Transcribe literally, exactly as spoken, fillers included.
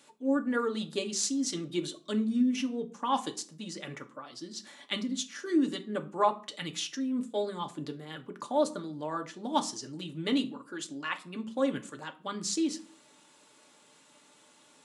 ordinarily gay season gives unusual profits to these enterprises, and it is true that an abrupt and extreme falling off in demand would cause them large losses and leave many workers lacking employment for that one season.